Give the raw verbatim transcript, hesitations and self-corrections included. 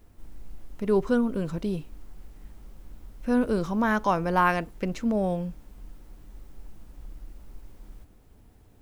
ไปดูเพื่อนคนอื่นเขาดิเพื่อนคนอื่นเขามาก่อนเวลากันเป็นชั่วโมง